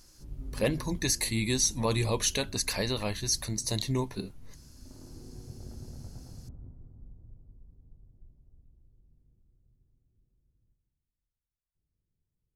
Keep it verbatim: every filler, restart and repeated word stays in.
Brennpunkt des Krieges war die Hauptstadt des Kaiserreiches Konstantinopel.